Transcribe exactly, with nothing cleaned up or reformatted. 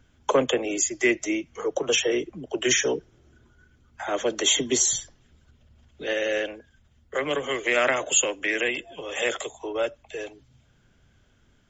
konton iyo sideedii wuxuu ku dhashay Muqdisho xaafadda Shibis Cumar wuxuu ciyaaraha ku soo biiray oo heerka koowaad